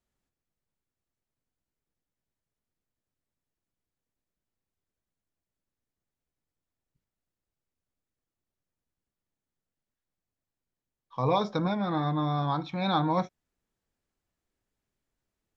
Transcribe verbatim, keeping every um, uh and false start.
خلاص تمام، انا انا ما عنديش مانع، انا موافق.